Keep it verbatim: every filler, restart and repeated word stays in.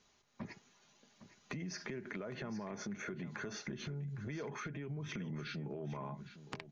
Dies gilt gleichermaßen für die christlichen wie auch für die muslimischen Roma.